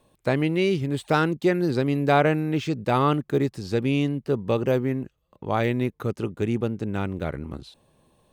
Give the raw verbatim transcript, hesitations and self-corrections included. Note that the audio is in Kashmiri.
تمہِ نی ہندوستان کٮ۪ن زمیٖندارن نِشہِ دان کٔرِتھ زٔمیٖن تہٕ بٲگرٲوٕن واینہٕ خٲطرٕ غریبن تہٕ نانگارن منٛز۔